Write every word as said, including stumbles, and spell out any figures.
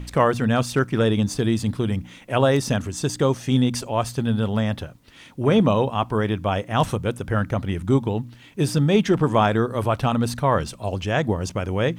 Cars are now circulating in cities including L A, San Francisco, Phoenix, Austin, and Atlanta. Waymo, operated by Alphabet, the parent company of Google, is the major provider of autonomous cars, all Jaguars, by the way,